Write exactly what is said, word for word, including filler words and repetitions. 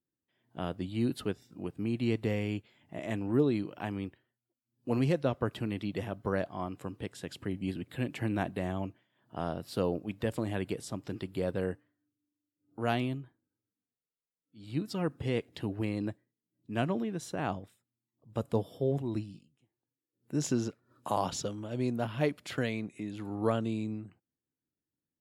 uh, the Utes with, with Media Day. And really, I mean, when we had the opportunity to have Brett on from Pick Six Previews, we couldn't turn that down. Uh, so we definitely had to get something together. Ryan, Utes are picked to win not only the South, but the whole league. This is awesome. I mean, the hype train is running